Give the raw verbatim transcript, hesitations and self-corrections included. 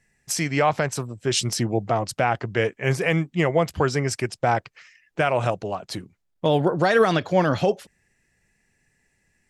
see the offensive efficiency will bounce back a bit. And, and you know, once Porzingis gets back, that'll help a lot too. Well, right around the corner, hope